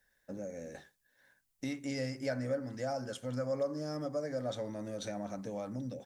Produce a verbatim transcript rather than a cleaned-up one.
O sea que... Y, y- y a nivel mundial, después de Bolonia, me parece que es la segunda universidad más antigua del mundo.